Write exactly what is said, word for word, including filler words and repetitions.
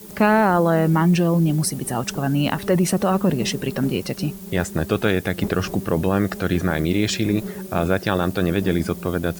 ale manžel nemusí byť zaočkovaný a vtedy sa to ako rieši pri tom dieťati? Jasné, toto je taký trošku problém, ktorý sme aj my riešili a zatiaľ nám to nevedeli zodpovedať